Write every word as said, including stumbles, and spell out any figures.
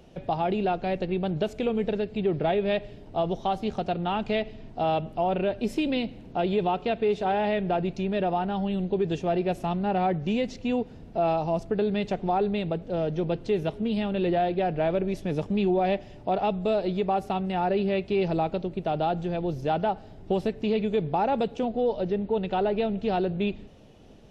पहाड़ी इलाका है, तकरीबन दस किलोमीटर तक की जो ड्राइव है वो खासी खतरनाक है और इसी में ये वाकया पेश आया है। इमदादी टीमें रवाना हुई, उनको भी दुश्वारी का सामना रहा। डीएचक्यू हॉस्पिटल में चकवाल में जो बच्चे जख्मी हैं उन्हें ले जाया गया, ड्राइवर भी इसमें जख्मी हुआ है और अब ये बात सामने आ रही है कि हलाकतों की तादाद जो है वो ज्यादा हो सकती है क्योंकि बारह बच्चों को जिनको निकाला गया उनकी हालत भी